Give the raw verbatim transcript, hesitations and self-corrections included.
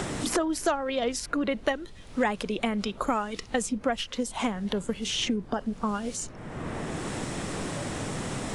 I'm so sorry I scooted them, Raggedy Andy cried as he brushed his hand over his shoe-button eyes.